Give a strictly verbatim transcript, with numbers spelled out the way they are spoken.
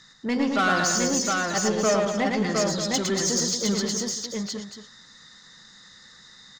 Many viruses have evolved mechanisms to resist into